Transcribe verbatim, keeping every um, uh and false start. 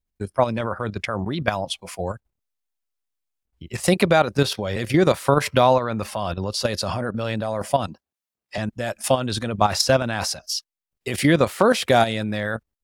who've probably never heard the term rebalance before. Think about it this way. If you're the first dollar in the fund, let's say it's a one hundred million dollars fund, and that fund is going to buy seven assets. If you're the first guy in there,